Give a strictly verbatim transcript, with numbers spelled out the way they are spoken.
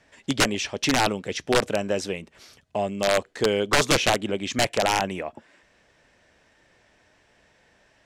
igenis, ha csinálunk egy sportrendezvényt, annak gazdaságilag is meg kell állnia.